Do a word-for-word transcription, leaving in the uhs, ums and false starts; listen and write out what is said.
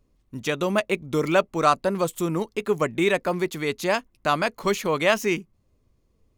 ਜਦੋਂ ਮੈਂ ਇੱਕ ਦੁਰਲੱਭ ਪੁਰਾਤਨ ਵਸਤੂ ਨੂੰ ਇੱਕ ਵੱਡੀ ਰਕਮ ਵਿੱਚ ਵੇਚਿਆ ਤਾਂ ਮੈਂ ਖੁਸ਼ ਹੋ ਗਿਆ ਸੀ।